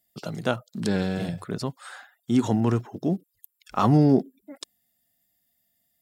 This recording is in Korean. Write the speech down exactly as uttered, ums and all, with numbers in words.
답니다. 네. 예, 그래서 이 건물을 보고 아무